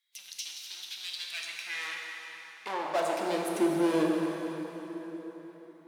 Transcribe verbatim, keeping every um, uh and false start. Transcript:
Eu basicamente tive